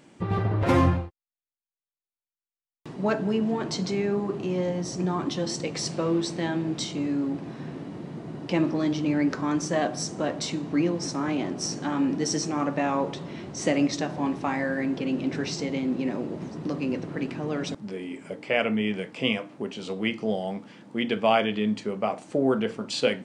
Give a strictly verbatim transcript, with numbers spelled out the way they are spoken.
What we want to do is not just expose them to chemical engineering concepts, but to real science. Um, this is not about setting stuff on fire and getting interested in, you know, looking at the pretty colors. The academy, the camp, which is a week long, we divided into about four different segments.